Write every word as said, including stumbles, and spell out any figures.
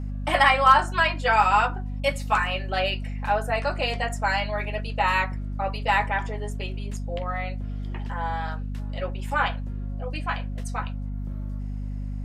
and I lost my job. It's fine. Like, I was like, okay, that's fine. We're gonna be back. I'll be back after this baby is born. Um, it'll be fine. It'll be fine. It's fine.